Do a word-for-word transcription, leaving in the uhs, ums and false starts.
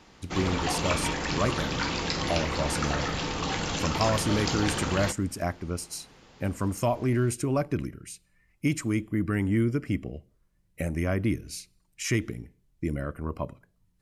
is being discussed right now all across America, from policymakers to grassroots activists, and from thought leaders to elected leaders. Each week, we bring you the people and the ideas shaping the American Republic.